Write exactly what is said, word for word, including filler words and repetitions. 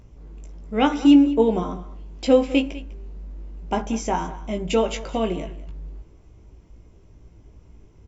Rahim Omar, Taufik Batisah and George Collyer.